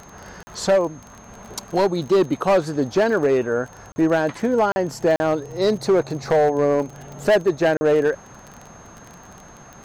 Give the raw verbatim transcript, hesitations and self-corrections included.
So what we did, because of the generator, we ran two lines down into a control room, fed the generator,